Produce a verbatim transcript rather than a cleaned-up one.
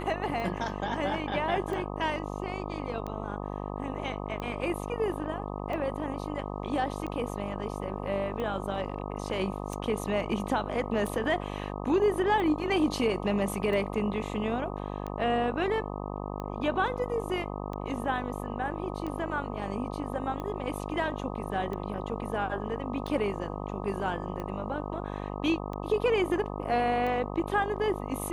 Evet. Hani gerçekten şey geliyor bana. Hani e- e- eski diziler, evet, hani şimdi yaşlı kesme ya da işte e, biraz daha şey kesme hitap etmese de bu diziler yine hiç etmemesi gerektiğini düşünüyorum. E, böyle yabancı dizi izler misin? Ben hiç izlemem, yani hiç izlemem dedim. Eskiden çok izlerdim. Ya çok izlerdim dedim. Bir kere izledim. Çok izlerdim dediğime bakma. Bir iki kere izledim. E, bir tane de isim